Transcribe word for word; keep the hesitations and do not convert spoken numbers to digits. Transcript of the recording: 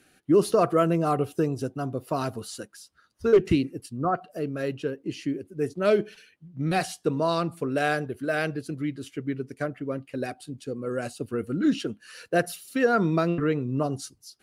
you'll start running out of things at number five or six. thirteen, it's not a major issue. There's no mass demand for land. If land isn't redistributed, the country won't collapse into a morass of revolution. That's fear-mongering nonsense.